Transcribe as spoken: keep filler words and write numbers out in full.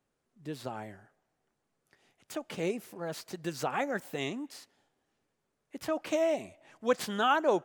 desire. It's okay for us to desire things. It's okay. What's not